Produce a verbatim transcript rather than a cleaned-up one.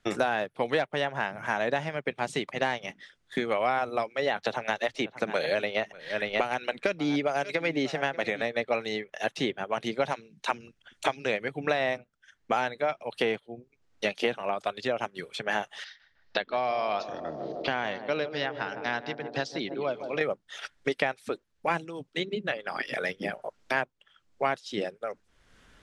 ได้ผมอยากพยายามหาหารายได้ให้มันเป็นพาสซีฟให้ได้ไงคือแบบว่าเราไม่อยากจะทำงานแอคทีฟเสมออะไรเงี้ยบางอันมันก็ดีบางอันก็ไม่ดีใช่ไหมหมายถึงในในกรณีแอคทีฟนะบางทีก็ทำทำทำเหนื่อยไม่คุ้มแรงบางอันก็โอเคคุ้มอย่างเคสของเราตอนนี้ที่เราทำอยู่ใช่ไหมฮะแต่ก็ใช่ก็เลยพยายามหางานที่เป็นแพสซีฟด้วยผมก็เลยแบบมีการฝึกวาดรูปนิดๆหน่อยๆอะไรเงี้ยงานวาดเขียนแบบ